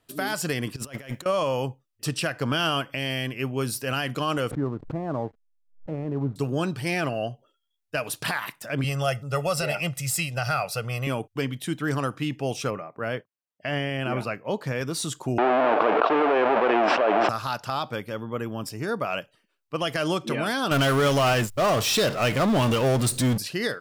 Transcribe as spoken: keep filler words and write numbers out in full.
fascinating because like I go to check him out and it was, and I had gone to a few of his panels and it was the one panel that was packed. I mean, like there wasn't yeah. an empty seat in the house. I mean, you know, maybe two, three hundred people showed up. Right. And yeah. I was like, okay, this is cool. Like clearly everybody's like, it's a hot topic. Everybody wants to hear about it. But like I looked yeah. around and I realized, oh shit, like I'm one of the oldest dudes here.